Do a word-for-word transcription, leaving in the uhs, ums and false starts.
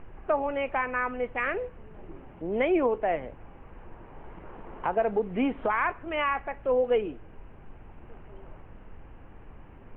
तो होने का नाम निशान नहीं होता है। अगर बुद्धि स्वार्थ में आसक्त हो गई